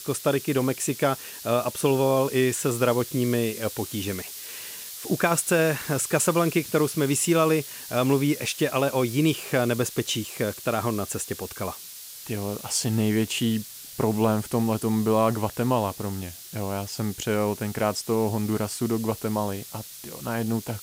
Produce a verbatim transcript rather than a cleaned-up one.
Kostariky do Mexika absolvoval i se zdravotními potížemi. V ukázce z Casablanky, kterou jsme vysílali, mluví ještě ale o jiných nebezpečích, která ho na cestě potkala. Jo, asi největší problém v tomhletom byla Guatemala pro mě. Jo, já jsem přejel tenkrát z toho Hondurasu do Guatemaly a jo, najednou ta